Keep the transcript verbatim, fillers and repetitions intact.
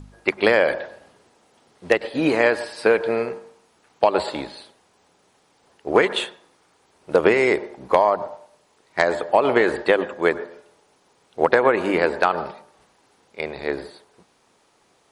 declared that he has certain policies which, the way God has always dealt with whatever he has done in his